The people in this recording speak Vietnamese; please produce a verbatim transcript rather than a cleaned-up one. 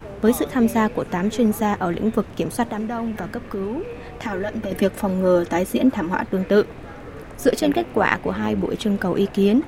với sự tham gia của tám chuyên gia ở lĩnh vực kiểm soát đám đông và cấp cứu, thảo luận về việc phòng ngừa tái diễn thảm họa tương tự. Dựa trên kết quả của hai buổi trưng cầu ý kiến,